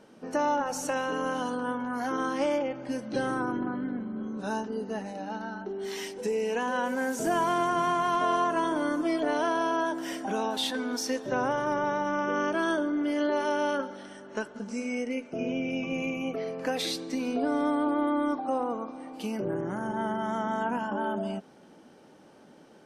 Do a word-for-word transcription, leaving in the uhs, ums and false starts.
एक दामन भर गया, तेरा नजारा मिला, रोशन सितारा मिला, तकदीर की कश्तियों को किनारा मिला।